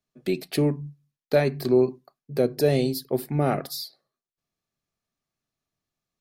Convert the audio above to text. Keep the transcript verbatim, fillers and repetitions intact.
picture titled The Days of Mars.